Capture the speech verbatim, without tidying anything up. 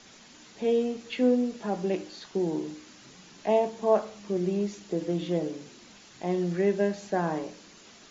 Pei Chun Public School, Airport Police Division and Riverside